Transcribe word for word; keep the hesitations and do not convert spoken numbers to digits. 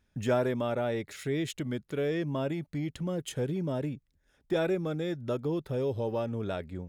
જ્યારે મારા એક શ્રેષ્ઠ મિત્રએ મારી પીઠમાં છરી મારી ત્યારે મને દગો થયો હોવાનું લાગ્યું.